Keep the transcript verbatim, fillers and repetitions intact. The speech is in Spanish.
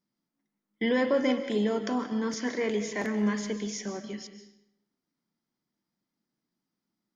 Luego del piloto no se realizaron más episodios.